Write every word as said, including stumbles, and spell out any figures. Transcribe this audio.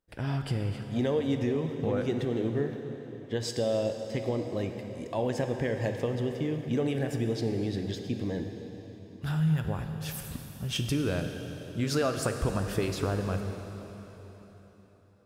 Okay, you know what you do when what? you get into an Uber? Just uh, take one, like, always have a pair of headphones with you. You don't even have to be listening to music, just keep them in. Oh yeah, why? I should do that. Usually I'll just like put my face right in my